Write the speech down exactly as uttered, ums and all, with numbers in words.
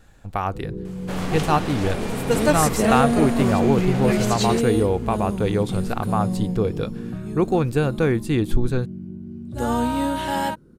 八点，天差地远。那答案不一定啊，我有听过是妈妈对，也有爸爸对，也有可能是阿嬷寄对的。如果你真的对于自己的出生